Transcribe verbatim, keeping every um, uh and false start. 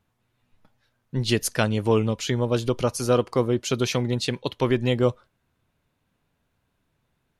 Dziecka nie wolno przyjmować do pracy zarobkowej przed osiągnięciem odpowiedniego